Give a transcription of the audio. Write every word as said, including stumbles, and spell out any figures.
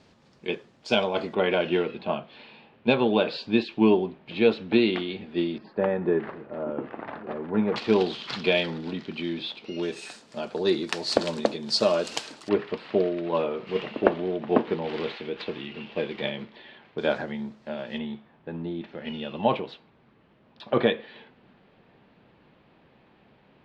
It sounded like a great idea at the time. Nevertheless, this will just be the standard uh, uh, Ring of Hills game reproduced with, I believe, we'll see when we get inside, with the full uh, with the full rule book and all the rest of it, so that you can play the game without having uh, any the need for any other modules. Okay.